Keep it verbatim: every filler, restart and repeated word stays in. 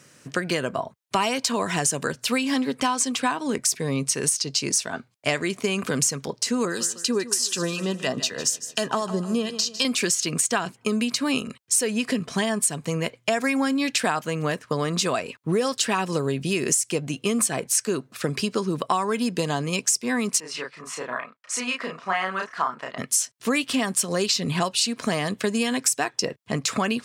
Forgettable. Viator has over three hundred thousand travel experiences to choose from. Everything from simple tours to extreme adventures and all the niche, interesting stuff in between. So you can plan something that everyone you're traveling with will enjoy. Real traveler reviews give the inside scoop from people who've already been on the experiences you're considering. So you can plan with confidence. Free cancellation helps you plan for the unexpected. And twenty